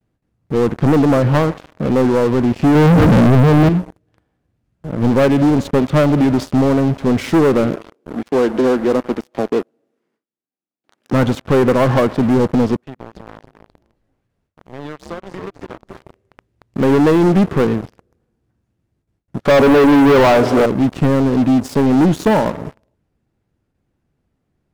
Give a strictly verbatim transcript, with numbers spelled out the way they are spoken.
Lord, come into my heart. I know you're already here and you know me. I've invited you and spent time with you this morning to ensure that before I dare get up at this pulpit, I just pray that our hearts would be open as a people. May your Son be lifted up. May your name be praised. Father, may we realize that we can indeed sing a new song